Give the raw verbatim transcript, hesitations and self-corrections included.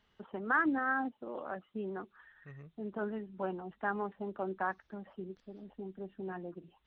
semanas o así, ¿no? Uh-huh. Entonces, bueno, estamos en contacto, sí, pero siempre es una alegría.